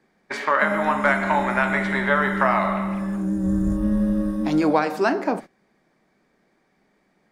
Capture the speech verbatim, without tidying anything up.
It's for everyone back home, and that makes me very proud. And your wife, Lenka.